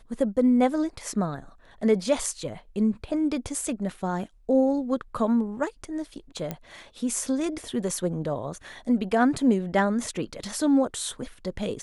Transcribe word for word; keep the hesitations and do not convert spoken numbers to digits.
with a benevolent smile and a gesture intended to signify all would come right in the future, he slid through the swing doors and began to move down the street at a somewhat swifter pace